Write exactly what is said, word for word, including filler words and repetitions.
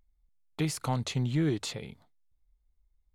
discontinuity